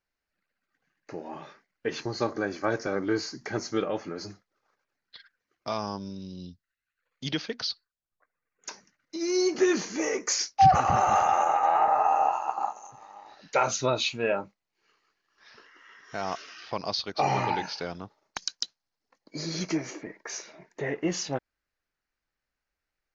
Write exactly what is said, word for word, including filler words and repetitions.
Boah, ich muss auch gleich weiter. Lös, kannst du bitte auflösen? Ähm, Idefix? Idefix! Ah, das war schwer. Ja, von Asterix und Ah, Obelix, der, ne? Idefix. Der ist